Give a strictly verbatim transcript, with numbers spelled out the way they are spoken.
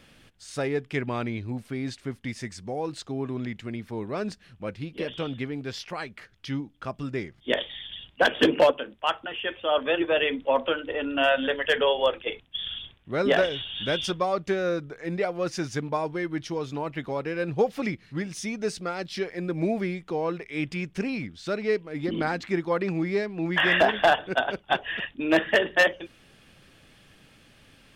Syed Kirmani, who faced fifty-six balls, scored only twenty-four runs, but he kept yes. on giving the strike to Kapil Dev. Yes, that's important. Partnerships are very, very important in uh, limited over games. Well, yes. that, that's about uh, India versus Zimbabwe, which was not recorded. And hopefully, we'll see this match in the movie called eighty-three. Sir, ये ये match की recording हुई है movie के अंदर?